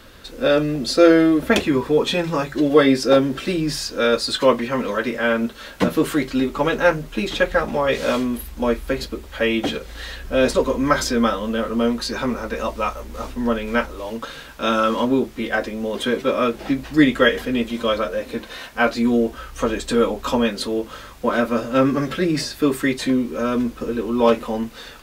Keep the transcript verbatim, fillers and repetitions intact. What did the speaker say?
Um, so thank you for watching. Like always, um, please uh, subscribe if you haven't already, and uh, feel free to leave a comment, and please check out my um, my Facebook page. Uh, it's not got a massive amount on there at the moment because I haven't had it up that up and running that long. Um, I will be adding more to it, but uh, it'd be really great if any of you guys out there could add your projects to it, or comments or whatever. Um, and please feel free to um, put a little like on